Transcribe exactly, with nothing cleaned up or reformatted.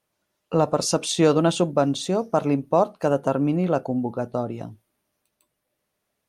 La percepció d'una subvenció per l'import que determini la convocatòria.